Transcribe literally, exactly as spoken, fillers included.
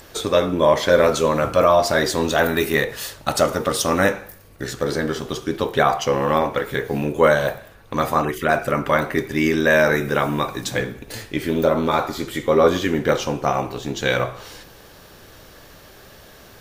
Da angoscia, hai ragione, però sai, sono generi che a certe persone, per esempio sottoscritto, piacciono, no? Perché comunque a me fanno riflettere un po' anche i thriller, i, dramma cioè, i film drammatici, psicologici mi piacciono tanto, sincero.